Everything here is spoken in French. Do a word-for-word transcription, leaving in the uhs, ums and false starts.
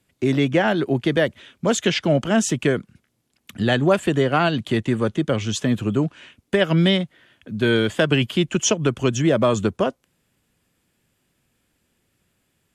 est légal au Québec. Moi, ce que je comprends, c'est que la loi fédérale qui a été votée par Justin Trudeau permet de fabriquer toutes sortes de produits à base de pot.